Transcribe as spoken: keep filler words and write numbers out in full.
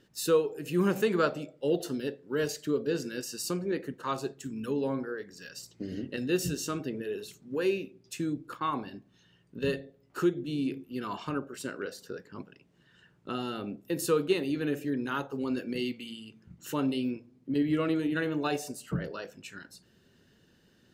So if you want to think about the ultimate risk to a business is something that could cause it to no longer exist. Mm-hmm. And this is something that is way too common that could be, you know, one hundred percent risk to the company. Um, and so again, even if you're not the one that may be funding, maybe you don't even, you're not even licensed to write life insurance.